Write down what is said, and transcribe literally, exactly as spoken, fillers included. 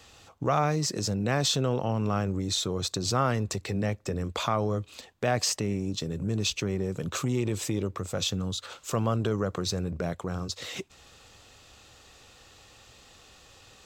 Rise is a national online resource designed to connect and empower backstage and administrative and creative theater professionals from underrepresented backgrounds.